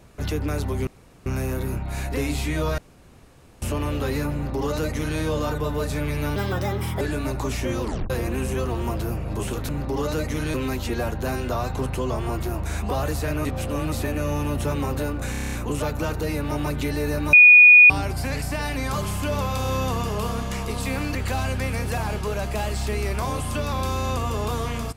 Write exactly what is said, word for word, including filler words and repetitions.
Fark etmez bugünle yarın, değişiyor sonundayım. Burada gülüyorlar babacım, inanamadım. Ölüme koşuyorum, henüz yorulmadım. Bu sırtım burada gülümdekilerden daha kurtulamadım. Bari sen o dipsunu, seni unutamadım. Uzaklardayım ama gelirim. Artık sen yoksun, İçimde kalbini der, bırak her şeyin olsun.